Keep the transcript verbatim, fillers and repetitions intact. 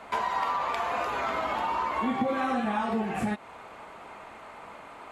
We put out an album ten